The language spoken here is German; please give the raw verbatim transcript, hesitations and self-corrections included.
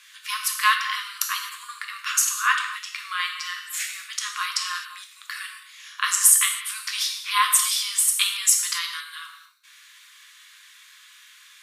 Wir haben sogar eine Wohnung im Pastorat über die Gemeinde für Mitarbeiter mieten können. Also es ist ein wirklich herzliches, enges Miteinander.